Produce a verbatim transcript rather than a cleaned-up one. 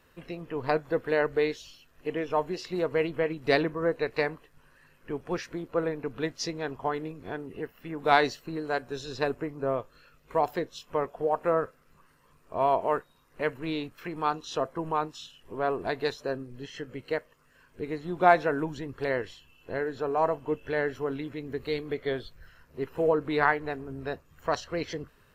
Anything to help the player base. It is obviously a very, very deliberate attempt to push people into blitzing and coining, and if you guys feel that this is helping the profits per quarter uh, or every three months or two months, well, I guess then this should be kept, because you guys are losing players. There is a lot of good players who are leaving the game because they fall behind and, and the frustration